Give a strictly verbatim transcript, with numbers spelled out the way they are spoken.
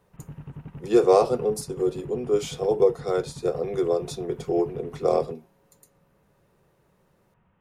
Wir waren uns über die Undurchschaubarkeit der angewandten Methoden im Klaren.